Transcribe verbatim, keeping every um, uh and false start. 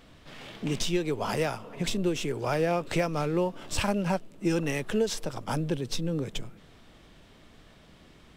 이제 지역에 와야, 혁신도시에 와야 그야말로 산학연의 클러스터가 만들어지는 거죠.